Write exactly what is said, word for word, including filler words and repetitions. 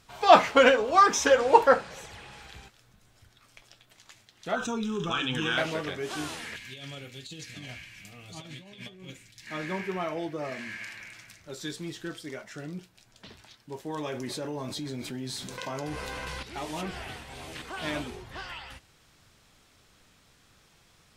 Fuck, when it works, it works! Did I tell you about yeah, yeah, mother okay. bitches? Yeah, mother bitches? No. Yeah. I don't know, I was, through, I was going through my old um, Assist Me scripts that got trimmed before like we settled on season three's final outline. And